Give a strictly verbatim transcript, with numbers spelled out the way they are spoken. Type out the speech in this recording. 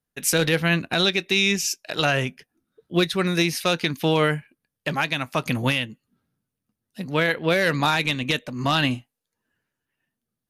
It's so different. I look at these like, which one of these fucking four am I gonna fucking win? Like, where where am I gonna get the money?